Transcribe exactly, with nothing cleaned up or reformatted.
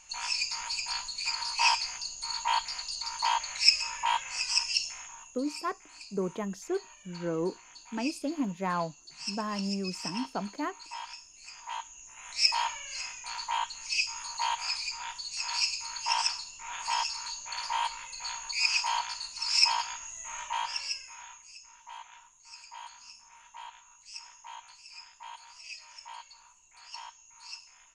Túi xách, đồ trang sức, rượu, máy xén hàng rào và nhiều sản phẩm khác.